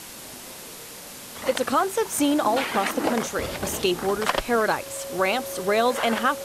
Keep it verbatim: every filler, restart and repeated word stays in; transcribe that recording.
It's a concept seen all across the country, a skateboarder's paradise. Ramps, rails, and half